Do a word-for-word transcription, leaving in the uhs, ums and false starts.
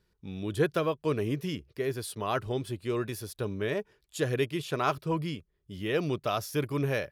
مجھے توقع نہیں تھی کہ اس اسمارٹ ہوم سیکیورٹی سسٹم میں چہرے کی شناخت ہوگی۔ یہ متاثر کن ہے!